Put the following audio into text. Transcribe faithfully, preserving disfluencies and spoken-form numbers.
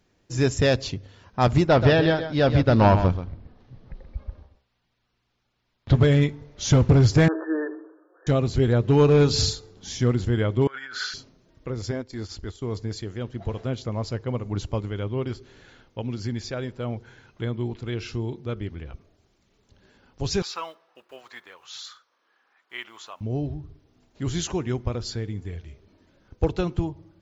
dezessete, a vida velha e a vida nova. Muito bem, senhor presidente, senhoras vereadoras, senhores vereadores, presentes pessoas nesse evento importante da nossa Câmara Municipal de Vereadores, vamos iniciar então lendo o trecho da Bíblia. Vocês são o povo de Deus. Ele os amou e os escolheu para serem dele. Portanto,